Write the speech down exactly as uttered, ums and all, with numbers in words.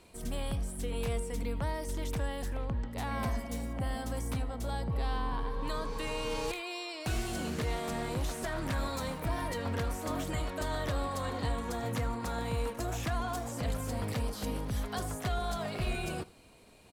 Вместе я согреваюсь лишь в твоих руках, летаю во сне в облака. Но ты играешь со мной, подобрал сложный пароль, овладел моей душой, сердце кричит «Постой!»